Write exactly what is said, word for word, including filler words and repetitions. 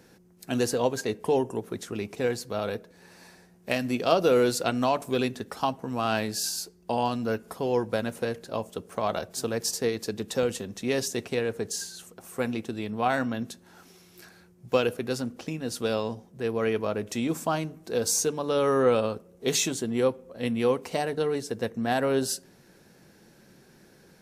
And there's obviously a core group which really cares about it. And the others are not willing to compromise on the core benefit of the product. So let's say it's a detergent. Yes, they care if it's friendly to the environment, but if it doesn't clean as well, they worry about it. Do you find uh, similar uh, issues in your in your categories that that matters